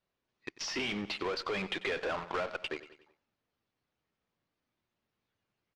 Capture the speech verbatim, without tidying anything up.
It seemed he was going to get on rapidly.